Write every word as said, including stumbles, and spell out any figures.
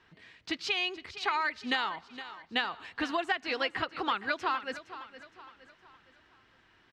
Cha-ching, charge, no, no. Because what does that do? Like, come on, real talk. This